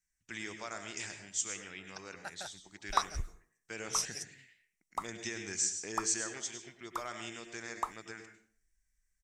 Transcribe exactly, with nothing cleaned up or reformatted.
Plío para mí un sueño y no duerme, eso es un poquito irónico, pero ¿me entiendes? Eh, sería un sueño cumplido para mí no tener, no tener